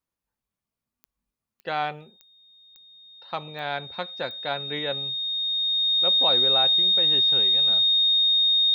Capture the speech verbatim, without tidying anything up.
การทำงานพักจากการเรียน แล้วปล่อยเวลาทิ้งไปเฉย ๆ งั้นเหรอ?